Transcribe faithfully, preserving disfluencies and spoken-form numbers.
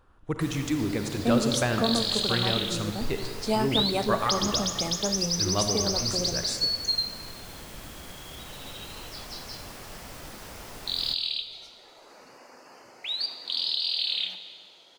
What could you do against a dozen bandits that spring out of some pit, ruined for aqueduct, and level the pieces exit?